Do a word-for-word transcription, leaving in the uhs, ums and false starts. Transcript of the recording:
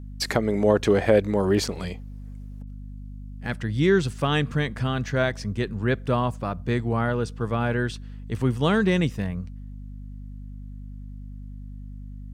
It's coming more to a head more recently. After years of fine print contracts and getting ripped off by big wireless providers, if we've learned anything,